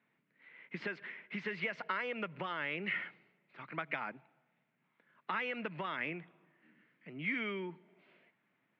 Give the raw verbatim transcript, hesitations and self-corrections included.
He says, he says, yes, I am the vine, talking about God. I am the vine, and you